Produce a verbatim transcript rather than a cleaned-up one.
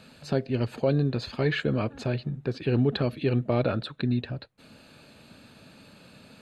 Anna zeigt ihrer Freundin das Freischwimmer-Abzeichen, das ihre Mutter auf ihren Badeanzug genäht hat.